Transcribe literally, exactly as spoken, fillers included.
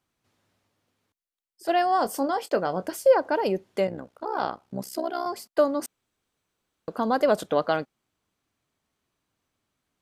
それはその人が私やから言ってんのか、もうその人のかまではちょっとわからん。